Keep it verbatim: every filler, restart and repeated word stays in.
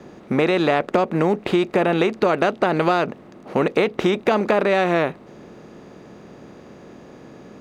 ਮੇਰੇ ਲੈਪਟਾਪ ਨੂੰ ਠੀਕ ਕਰਨ ਲਈ ਤੁਹਾਡਾ ਧੰਨਵਾਦ। ਹੁਣ ਇਹ ਠੀਕ ਕੰਮ ਕਰ ਰਿਹਾ ਹੈ।